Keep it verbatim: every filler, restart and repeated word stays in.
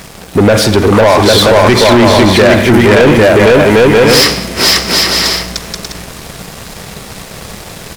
The message of the cross, victory through death. Amen. Amen. Amen.